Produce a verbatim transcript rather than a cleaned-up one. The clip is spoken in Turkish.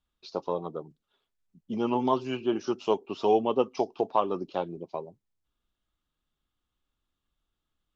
işte falan adamın. İnanılmaz yüzdeli şut soktu. Savunmada çok toparladı kendini falan.